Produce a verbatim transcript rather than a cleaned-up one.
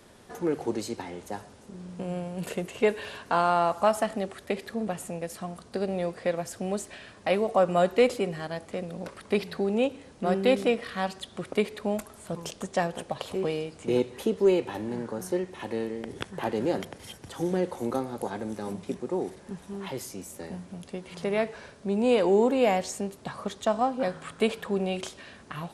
품을 고르시 발자. Тэгэхээр гоо сайхны бүтээгдэхүүн бас ингээд сонгодог нь юу гэхээр бас хүмүүс айгүй гой моделийг хараад те нөгөө бүтээгдэхүүний моделийг харж бүтээгдэхүүн судалдаж авч болохгүй. 내 피부에 맞는 것을 바를 바르면 정말 건강하고 아름다운 피부로 할 수 있어요. Тэгэхээр яг миний өөрийн арьсанд тохирж байгаа яг бүтээгдэхүүнийг л авах